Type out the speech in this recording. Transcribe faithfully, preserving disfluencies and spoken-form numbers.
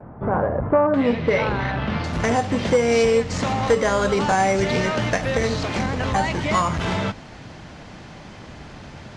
Got it. So let me say. I have to say Fidelity by Regina Spektor. That's an awesome.